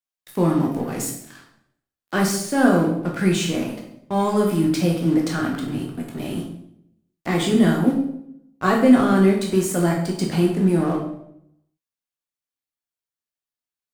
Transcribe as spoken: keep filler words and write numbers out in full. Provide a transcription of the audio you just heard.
Formal voice. I so appreciate all of you taking the time to meet with me. As you know, I've been honored to be selected to paint the mural